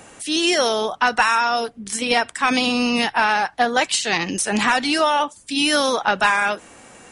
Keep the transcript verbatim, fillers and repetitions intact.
feel about the upcoming uh, elections, and how do you all feel about